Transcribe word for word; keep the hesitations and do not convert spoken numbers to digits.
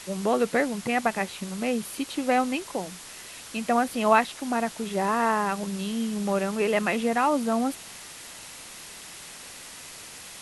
Um bolo, eu pergunto, tem abacaxi no meio? Se tiver, eu nem como. Então, assim, eu acho que o maracujá, o ninho, o morango, ele é mais geralzão, assim.